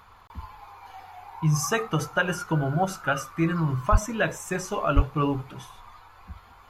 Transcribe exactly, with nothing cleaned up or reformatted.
Insectos tales como moscas tienen un fácil acceso a los productos.